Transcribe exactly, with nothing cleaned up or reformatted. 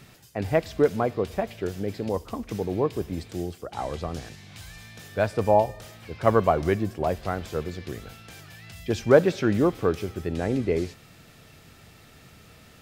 And Hex Grip Micro Texture makes it more comfortable to work with these tools for hours on end. Best of all, they're covered by Ridgid's lifetime service agreement. Just register your purchase within ninety days